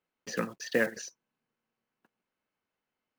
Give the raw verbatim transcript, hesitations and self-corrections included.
from upstairs.